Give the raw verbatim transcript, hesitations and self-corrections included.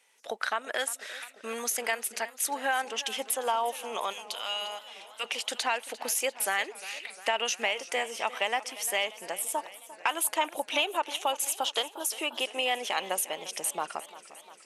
Programm ist. Man muss den ganzen Tag zuhören, durch die Hitze laufen und äh, wirklich total fokussiert sein. Dadurch meldet er sich auch relativ selten. Das ist auch alles kein Problem, habe ich vollstes Verständnis für, geht mir ja nicht anders, wenn ich das mache.